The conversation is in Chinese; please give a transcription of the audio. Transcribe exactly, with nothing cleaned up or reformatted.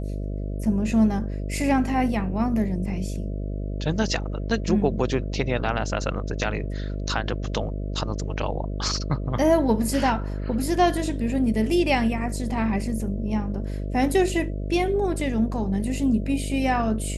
怎么说呢？是让他仰望的人才行。真的假的？那如果我就天天懒懒散散的在家里瘫着不动，他能怎么着我？呃，我不知道，我不知道，就是比如说你的力量压制他，还是怎么样的。反正就是边牧这种狗呢，就是你必须要去。